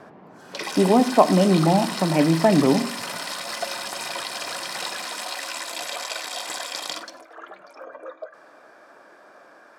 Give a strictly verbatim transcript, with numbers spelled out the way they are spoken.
You won't stop many more from having fun though.